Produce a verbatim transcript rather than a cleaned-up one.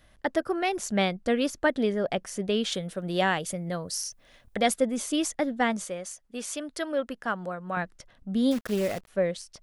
At the commencement, there is but little exudation from the eyes and nose, but as the disease advances, this symptom will become more marked, being clear at first,